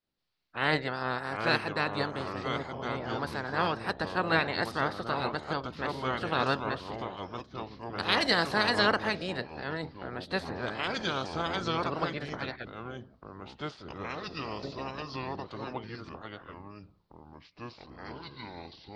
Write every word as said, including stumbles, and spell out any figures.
عادي ما هتلاقي عادي حد قاعد جنبي ما يفهّمك الدنيا، أو مثلًا أنا أقعد حتى إن شاء الله يعني أسمع بس صوت العربيات كده وأنت بتمشّي، شوف العربيات بتمشّي. عادي أصل أنا عايز أجرّب حاجة جديدة فاهمني، مش تفرق بقى يعني عادي أصل أنا عايز أجرّب تجربة حاجة جديدة تبقى جديدة حاجة حلوة. فاهمني، مش تفرق عادي أصل أنا عايز أجرّب تجربة جديدة تبقى حاجة حلوة، مش تفرق عادي أصل